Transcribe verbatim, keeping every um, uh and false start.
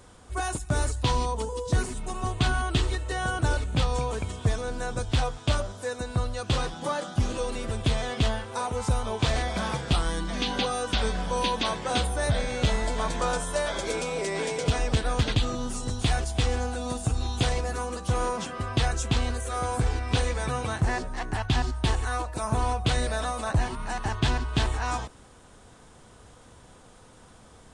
Fast, fast forward, just one more round and you're down out the door. If you fill another cup up, feeling on your butt, what? You don't even care now. I was unaware how fine you was before my bus set in. My bus set in. Blame it on the booze, got you feeling loose. Blame it on the drunk, got you in the zone. Blame it on the alcohol. Blame it on the alcohol.